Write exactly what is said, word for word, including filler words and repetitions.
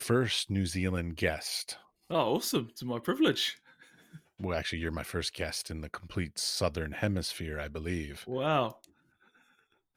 first New Zealand guest. Oh, awesome. It's my privilege. Well, actually, you're my first guest in the complete Southern Hemisphere, I believe. Wow.